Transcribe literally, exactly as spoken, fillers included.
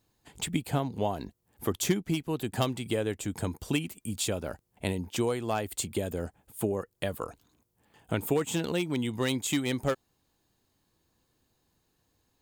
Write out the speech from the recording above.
to become one, for two people to come together to complete each other and enjoy life together forever. Unfortunately, when you bring two imperfect